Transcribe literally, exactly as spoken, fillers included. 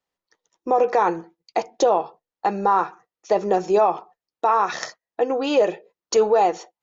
Morgan, eto, yma, ddefnyddio, bach, yn wir, diwedd.